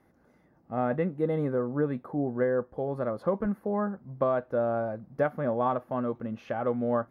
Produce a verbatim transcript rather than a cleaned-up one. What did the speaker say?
I uh, didn't get any of the really cool rare pulls that I was hoping for, but uh, definitely a lot of fun opening Shadowmoor.